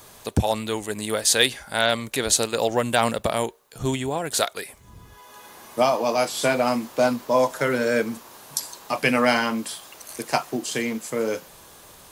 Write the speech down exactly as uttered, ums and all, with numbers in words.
the pond over in the U S A. Um, give us a little rundown about who you are exactly. Right, well, as I said, I'm Ben Barker. Um, I've been around the catapult scene for